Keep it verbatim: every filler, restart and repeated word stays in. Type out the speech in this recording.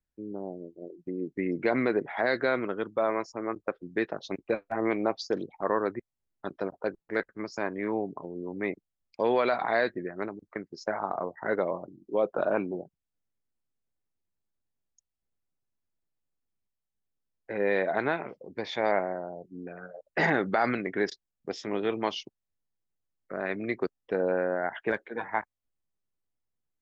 إنه بي- بيجمد الحاجة من غير بقى مثلا ما انت في البيت عشان تعمل نفس الحرارة دي، انت محتاج لك مثلا يوم او يومين. هو لا عادي بيعملها ممكن في ساعة او حاجة او وقت اقل يعني. آه، انا باشا ال- بعمل نجريسكو بس من غير مشروب. فاهمني؟ كنت آه، احكي لك كده حاجة.